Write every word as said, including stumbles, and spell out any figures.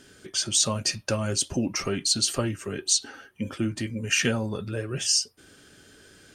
Critics have cited Dyer's portraits as favourites, including Michel Leiris.